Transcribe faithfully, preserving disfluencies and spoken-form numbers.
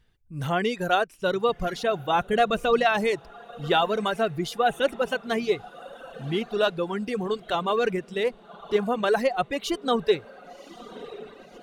न्हाणीघरात सर्व फरशा वाकड्या बसवल्या आहेत यावर माझा विश्वासच बसत नाहीये! मी तुला गवंडी म्हणून कामावर घेतले तेव्हा मला हे अपेक्षित नव्हते.